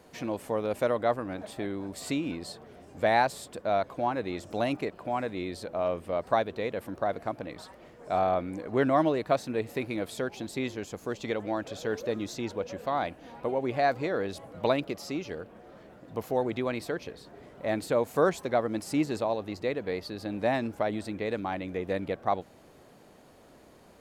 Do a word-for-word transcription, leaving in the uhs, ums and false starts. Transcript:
For the federal government to seize vast uh, quantities, blanket quantities of uh, private data from private companies. Um, we're normally accustomed to thinking of search and seizure, so first you get a warrant to search, then you seize what you find. But what we have here is blanket seizure before we do any searches. And so first the government seizes all of these databases, and then by using data mining they then get probably